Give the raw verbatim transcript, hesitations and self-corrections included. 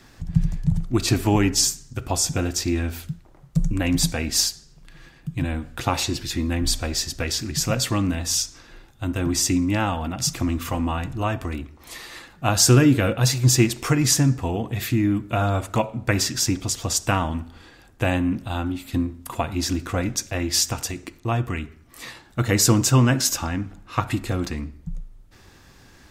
which avoids the possibility of namespace, you know, clashes between namespaces, basically. So let's run this, and there we see meow, and that's coming from my library. Uh, so there you go. As you can see, it's pretty simple. If you uh, have got basic C plus plus down, then um, you can quite easily create a static library. Okay, so until next time, happy coding.